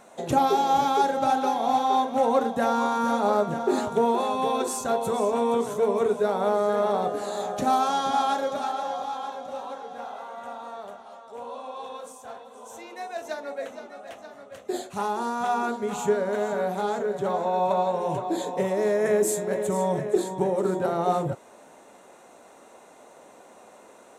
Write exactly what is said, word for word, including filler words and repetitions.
کربلا مردم غصتو خوردم کربلا مردم غصتو سینه بزن و بزن همیشه هر جا اسم تو بردم